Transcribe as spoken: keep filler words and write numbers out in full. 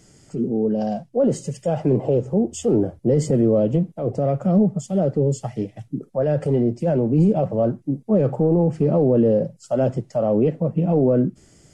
الأولى. والاستفتاح من حيث سنة ليس بواجب، أو تركه فصلاته صحيحة، ولكن الاتيان به أفضل، ويكون في أول صلاة التراويح وفي أول